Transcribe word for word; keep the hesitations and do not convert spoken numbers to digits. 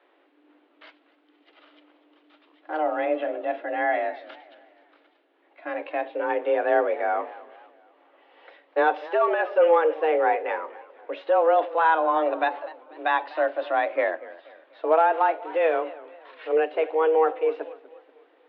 Kind of arrange them in different areas. Kind of catch an idea. There we go. Now it's still missing one thing right now. We're still real flat along the back surface right here. So what I'd like to do, I'm going to take one more piece of